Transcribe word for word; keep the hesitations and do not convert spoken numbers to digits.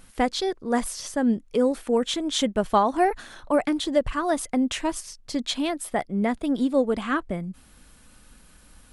Fetch it, lest some ill fortune should befall her, or enter the palace and trust to chance that nothing evil would happen.